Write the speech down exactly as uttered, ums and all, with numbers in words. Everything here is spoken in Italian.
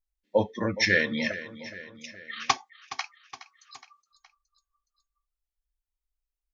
o progenie.